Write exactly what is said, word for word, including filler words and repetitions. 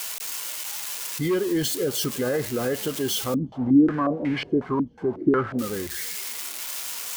Hier ist er zugleich Leiter des Hans-Wiermann-Instituts für Kirchenrecht.